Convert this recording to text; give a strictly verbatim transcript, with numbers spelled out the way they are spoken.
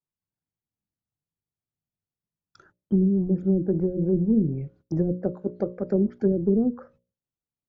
Мне нужно это делать за деньги. Делать так вот так, потому что я дурак.